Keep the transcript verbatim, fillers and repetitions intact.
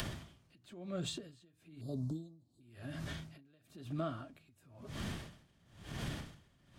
It's almost as if he had been here and left his mark, he thought.